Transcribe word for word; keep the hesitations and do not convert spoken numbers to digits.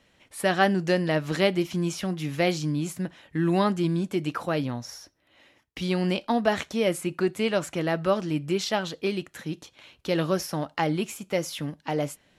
Sarah nous donne la vraie définition du vaginisme, loin des mythes et des croyances. Puis on est embarqué à ses côtés lorsqu'elle aborde les décharges électriques qu'elle ressent à l'excitation, à la